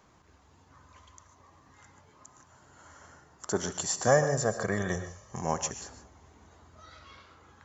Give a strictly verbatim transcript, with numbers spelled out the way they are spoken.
в таджикистане закрыли мочит